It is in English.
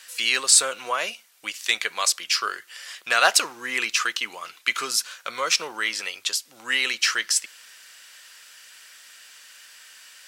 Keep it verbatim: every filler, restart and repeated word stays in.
feel a certain way, we think it must be true. Now that's a really tricky one, because emotional reasoning just really tricks the